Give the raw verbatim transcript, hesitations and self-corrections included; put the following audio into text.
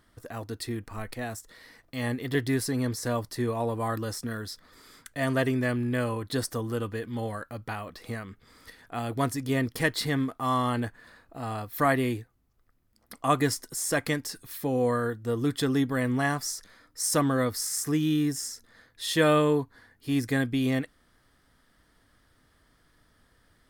with Altitude Podcast and introducing himself to all of our listeners and letting them know just a little bit more about him. Uh, once again, catch him on uh, Friday, August second for the Lucha Libre and Laughs Summer of Sleaze show. He's going to be in